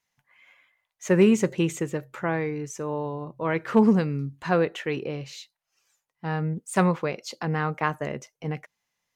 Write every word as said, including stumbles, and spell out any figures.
So these are pieces of prose, or or I call them poetry-ish, um, some of which are now gathered in a